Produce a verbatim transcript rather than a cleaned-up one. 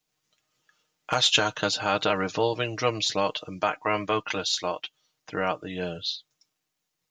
Assjack has had a revolving drum slot and background vocalist slot throughout the years.